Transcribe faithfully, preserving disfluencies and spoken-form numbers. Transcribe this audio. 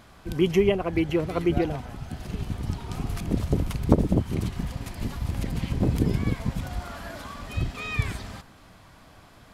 Video yan, naka-video, naka-video lang.